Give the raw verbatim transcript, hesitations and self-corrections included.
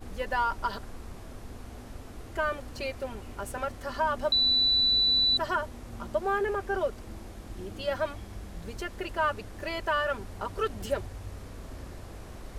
यदा अहं कां चेतुम् असमर्थः अभवम्, सः अपमानम् अकरोत् इति अहं द्विचक्रिकाविक्रेतारम् अक्रुध्यम्।